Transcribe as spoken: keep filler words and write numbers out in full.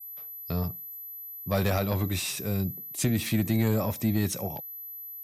Ja. Weil der halt auch wirklich äh, ziemlich viele Dinge, auf die wir jetzt auch